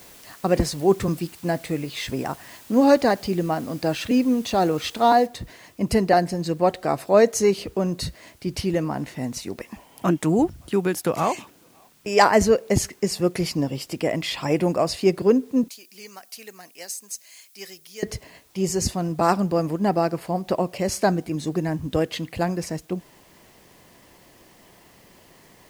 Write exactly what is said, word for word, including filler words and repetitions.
Aber das Votum wiegt natürlich schwer. Nur heute hat Thielemann unterschrieben, Czarlo strahlt, Intendantin Sobotka freut sich und die Thielemann-Fans jubeln. Und du? Jubelst du auch? Ja, also es ist wirklich eine richtige Entscheidung aus vier Gründen. Thielemann erstens dirigiert dieses von Barenboim wunderbar geformte Orchester mit dem sogenannten deutschen Klang, das heißt